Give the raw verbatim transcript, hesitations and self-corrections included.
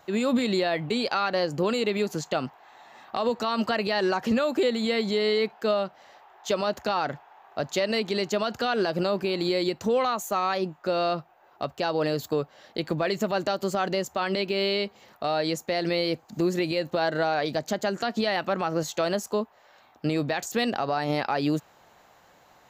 Review भी लिया D R S Dhoni review system. अब वो काम कर गया लखनऊ के लिए, ये एक चमत्कार, और चेन्नई के लिए चमत्कार, लखनऊ के लिए ये थोड़ा सा एक, अब क्या बोलें उसको, एक बड़ी सफलता। तुषार देशपांडे के ये स्पेल में एक दूसरी गेंद पर एक अच्छा चलता किया यहाँ पर मार्कस स्टोइनिस को। न्यू बैट्समैन अब आए हैं आयुष